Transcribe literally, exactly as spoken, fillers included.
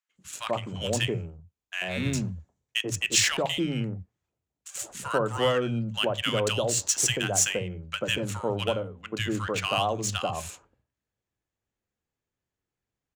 fucking, fucking haunting. haunting. And mm. it's, it's, it's shocking, shocking for, for a grown, like, like, you know, adults to see that scene, but then for what it would do for a child and stuff.